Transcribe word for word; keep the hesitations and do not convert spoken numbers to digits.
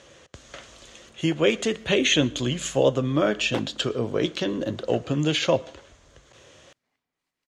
He waited patiently for the merchant to awaken and open the shop.